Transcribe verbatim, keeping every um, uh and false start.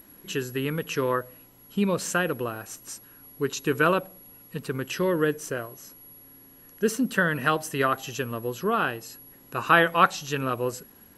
which is the immature hemocytoblasts, which develop into mature red cells. This in turn helps the oxygen levels rise. The higher oxygen levels